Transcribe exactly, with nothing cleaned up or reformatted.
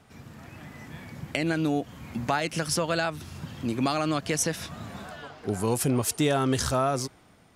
אין לנו בית לחזור אליו, נגמר לנו הכסף. ובאופן מפתיע המחאה